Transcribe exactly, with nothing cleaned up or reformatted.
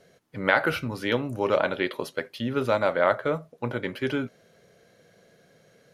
Im Märkischen Museum wurde eine Retrospektive seiner Werke unter dem Titel